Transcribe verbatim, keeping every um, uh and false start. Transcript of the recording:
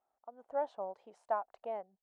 On the threshold he stopped again.